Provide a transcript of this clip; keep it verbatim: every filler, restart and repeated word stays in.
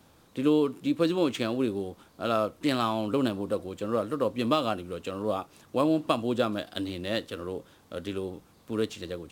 ဒီလိုဒီဖွဲ့စည်းပုံအခြေခံဥပဒေကိုအဲ့ဒါပြင်လာအောင်လုပ်နိုင်ဖို့အတွက်ကိုကျွန်တော်တို့ကလွတ်တော်ပြင်ပကနေပြီးတော့ကျွန်တော်တို့ကဝိုင်းဝန်းပံ့ပိုးကြမယ်အနေနဲ့ကျွန်တော်တို့ဒီလိုပူရဲချီတဲ့ချက်ကို